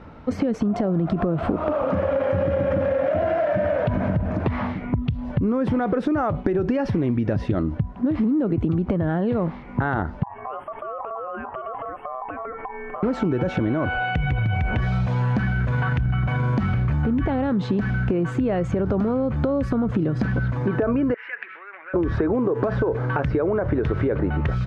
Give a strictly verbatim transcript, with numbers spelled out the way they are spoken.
Ocio es hincha de un equipo de fútbol. No es una persona, pero te hace una invitación. ¿No es lindo que te inviten a algo? Ah. No es un detalle menor. Te invita a Gramsci, que decía, de cierto modo, todos somos filósofos. Y también decía que podemos dar un segundo paso hacia una filosofía crítica.